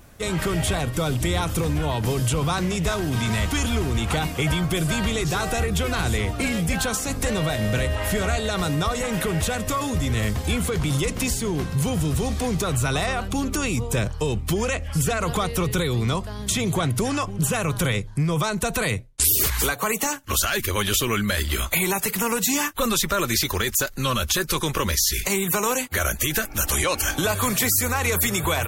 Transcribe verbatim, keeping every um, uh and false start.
In concerto al Teatro Nuovo Giovanni da Udine per l'unica ed imperdibile data regionale. Il diciassette novembre Fiorella Mannoia in concerto a Udine. Info e biglietti su w w w punto azalea punto it oppure zero quattro tre uno cinquantuno zero tre novantatré. La qualità? Lo sai che voglio solo il meglio. E la tecnologia? Quando si parla di sicurezza non accetto compromessi. E il valore? Garantita da Toyota. La concessionaria Finiguerra